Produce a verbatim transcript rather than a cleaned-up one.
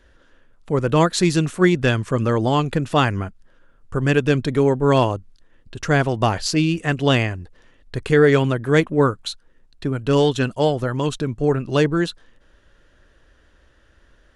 For the dark season freed them from their long confinement, permitted them to go abroad, to travel by sea and land, to carry on their great works, to indulge in all their most important labors,